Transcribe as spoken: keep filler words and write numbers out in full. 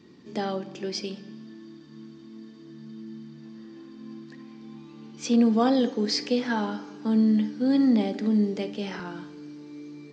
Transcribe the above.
taotlusi. Sinu valguskeha on õnnetunde keha.